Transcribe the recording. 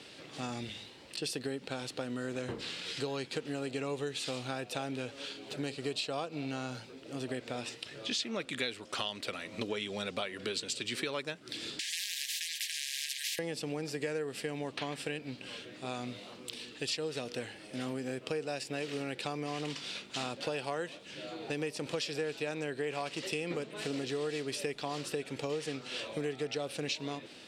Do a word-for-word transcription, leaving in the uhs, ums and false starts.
Um, just a great pass by Murr there. Goalie couldn't really get over, so I had time to, to make a good shot, and uh, it was a great pass. It just seemed like you guys were calm tonight in the way you went about your business. Did you feel like that? Bringing some wins together, we're feeling more confident, and um, it shows out there. You know, we, they played last night. We want to come on them, uh, play hard. They made some pushes there at the end. They're a great hockey team, but for the majority, we stay calm, stay composed, and we did a good job finishing them out.